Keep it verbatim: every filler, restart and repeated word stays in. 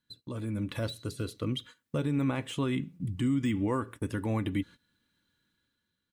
letting them test the systems, letting them actually do the work that they're going to be.